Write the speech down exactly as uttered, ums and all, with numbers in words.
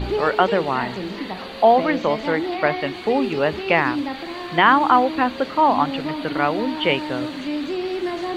or otherwise. All results are expressed in full U S GAAP. Now I will pass the call on to Mister Raul Jacob.